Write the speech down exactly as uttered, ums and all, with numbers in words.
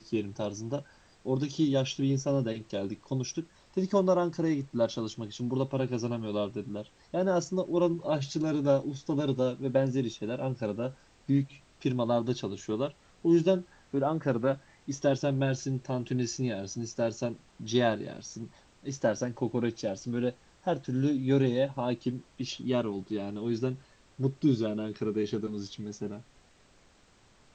yerim tarzında. Oradaki yaşlı bir insana denk geldik, konuştuk. Dedi ki onlar Ankara'ya gittiler çalışmak için. Burada para kazanamıyorlar dediler. Yani aslında oranın aşçıları da, ustaları da ve benzeri şeyler Ankara'da büyük firmalarda çalışıyorlar. O yüzden böyle Ankara'da istersen Mersin tantunisini yersin, istersen ciğer yersin, istersen kokoreç yersin. Böyle her türlü yöreye hakim bir yer oldu yani. O yüzden mutluyuz yani Ankara'da yaşadığımız için mesela.